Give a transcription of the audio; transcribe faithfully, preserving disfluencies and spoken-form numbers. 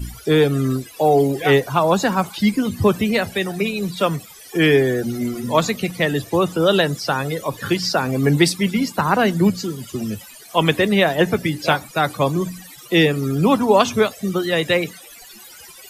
øhm, og ja. øh, har også haft kigget på det her fænomen, som øh, også kan kaldes både fædrelandssange og krigssange. Men hvis vi lige starter i nutiden, Sune, og med den her alfabetsang, der er kommet. Øh, nu har du også hørt den, ved jeg, i dag.